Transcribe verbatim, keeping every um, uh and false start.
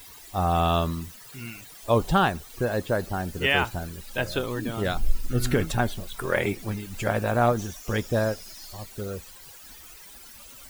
Um, mm. Oh, thyme. I tried thyme for the yeah, first time. It's, that's uh, what we're doing. Yeah, it's mm-hmm. good. Thyme smells great when you dry that out and just break that off the